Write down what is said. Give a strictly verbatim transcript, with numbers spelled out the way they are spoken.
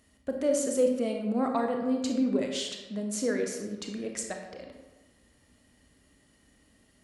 But this is a thing more ardently to be wished than seriously to be expected.